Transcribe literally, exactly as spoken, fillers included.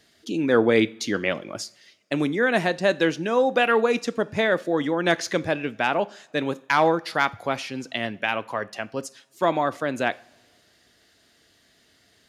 making their way to your mailing list. And when you're in a head-to-head, there's no better way to prepare for your next competitive battle than with our trap questions and battle card templates from our friends at